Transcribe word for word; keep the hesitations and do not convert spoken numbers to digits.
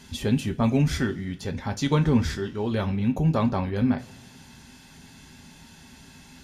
选举办公室与检察机关证实有两名工党党员买